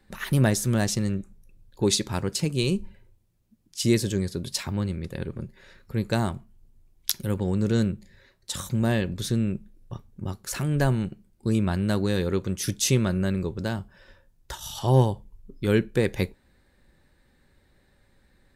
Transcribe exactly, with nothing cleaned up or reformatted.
많이 말씀을 하시는 곳이 바로 책이 지혜서 중에서도 잠언입니다, 여러분. 그러니까 여러분 오늘은 정말 무슨 막, 막 상담의 만나고요, 여러분 주치의 만나는 것보다 더 십 배, 백